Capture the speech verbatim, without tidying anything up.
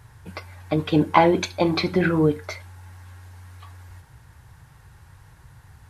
and came out into the road.